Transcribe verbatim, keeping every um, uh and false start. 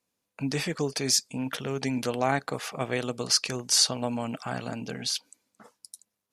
Difficulties including the lack of available skilled Solomon Islanders.